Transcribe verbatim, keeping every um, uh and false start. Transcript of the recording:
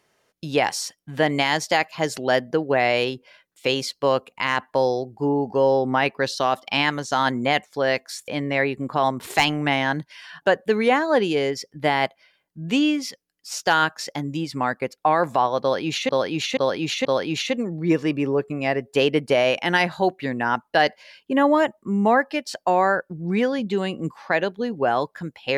Yes, the NASDAQ has led the way. Facebook, Apple, Google, Microsoft, Amazon, Netflix, in there you can call them Fangman. But the reality is that these stocks and these markets are volatile. You should, you should, you should, you shouldn't really be looking at it day to day. And I hope you're not. But you know what? Markets are really doing incredibly well compared